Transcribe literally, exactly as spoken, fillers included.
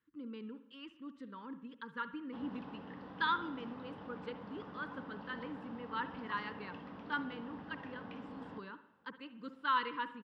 ਨੇ ਮੈਨੂੰ ਇਸ ਨੂੰ ਚਲਾਉਣ ਦੀ ਆਜ਼ਾਦੀ ਨਹੀਂ ਦਿੱਤੀ ਤਾਂ ਵੀ ਮੈਨੂੰ ਇਸ ਪ੍ਰੋਜੈਕਟ ਦੀ ਅਸਫਲਤਾ ਲਈ ਜ਼ਿੰਮੇਵਾਰ ਠਹਿਰਾਇਆ ਗਿਆ ਤਾਂ ਮੈਨੂੰ ਘਟੀਆ ਮਹਿਸੂਸ ਹੋਇਆ ਅਤੇ ਗੁੱਸਾ ਆ ਰਿਹਾ ਸੀ।